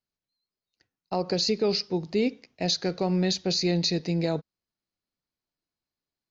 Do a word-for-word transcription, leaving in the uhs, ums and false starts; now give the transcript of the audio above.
El que sí que us puc dir és que com més paciència tingueu